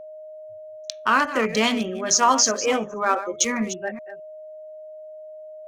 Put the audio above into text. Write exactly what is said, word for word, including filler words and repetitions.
Arthur Denny was also ill throughout the journey, but